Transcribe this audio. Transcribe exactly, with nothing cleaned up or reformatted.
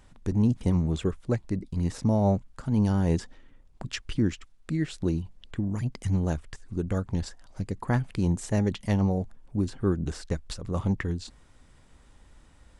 Beneath him was reflected in his small, cunning eyes, which pierced fiercely to right and left through the darkness like a crafty and savage animal who has heard the steps of the hunters.